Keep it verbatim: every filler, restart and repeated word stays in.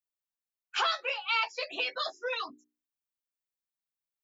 Hungry action, hippo fruit!